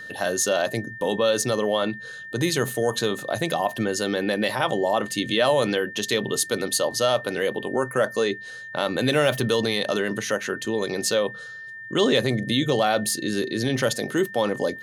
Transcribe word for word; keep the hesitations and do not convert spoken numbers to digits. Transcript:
It has, uh, I think, Boba is another one. But these are forks of, I think, optimism. And then they have a lot of T V L, and they're just able to spin themselves up, and they're able to work correctly. Um, and they don't have to build any other infrastructure or tooling. And so really, I think the Yuga Labs is is an interesting proof point of like